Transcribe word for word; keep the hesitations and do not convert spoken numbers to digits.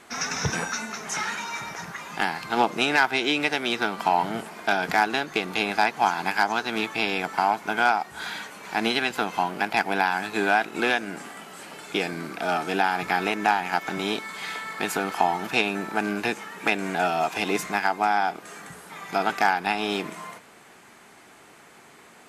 อ่าระบบนี้ Now Playing ก็จะมีส่วนของเอ่อการเริ่มเปลี่ยนเพลงซ้ายขวานะครับก็จะมี Play กับ Pause แล้วก็อันนี้จะเป็นส่วนของการแท็กเวลาก็คือว่าเลื่อนเปลี่ยนเอ่อเวลาในการเล่นได้ครับอันนี้เป็นส่วนของเพลงบันทึกเป็นเอ่อ Playlist นะครับว่าเราต้องการให้